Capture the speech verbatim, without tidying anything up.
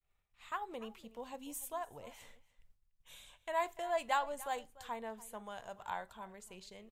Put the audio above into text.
how many people have you slept with? And I feel like that was like kind of somewhat of our conversation.